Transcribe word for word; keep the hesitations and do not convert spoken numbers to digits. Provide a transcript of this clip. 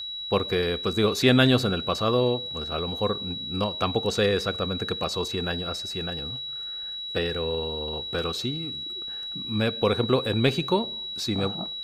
Porque, pues digo, cien años en el pasado, pues a lo mejor no, tampoco sé exactamente qué pasó cien años, hace cien años, ¿no? Pero, pero sí, me, por ejemplo, en México, si me, Ajá.